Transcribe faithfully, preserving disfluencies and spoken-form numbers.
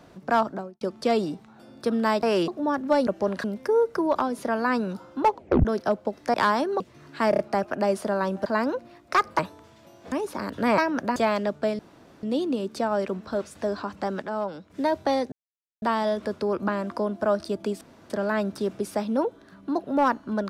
pro đầu chuột chì chấm này để mọt vây bồn cứ cua oi sờ lạnh mốc đôi ở bục tay ái mốc hai tay vào đây sờ lạnh phẳng cắt tay máy sạn này ta mà đang trà nợ pe ní nè choi rùm phớp từ họ tay mà đong nợ pe đài từ tuột bàn côn pro chia tì sờ lạnh chia pi say nút mốc mọt mình